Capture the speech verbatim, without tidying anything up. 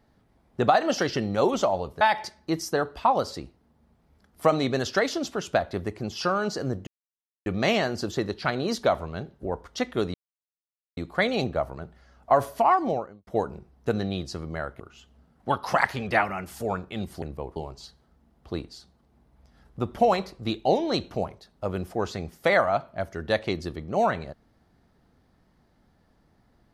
The Biden administration knows all of that. In fact, it's their policy. From the administration's perspective, the concerns and the demands of, say, the Chinese government, or particularly the Ukrainian government, are far more important than the needs of Americans. We're cracking down on foreign influence. Please. The point, the only point of enforcing FARA after decades of ignoring it,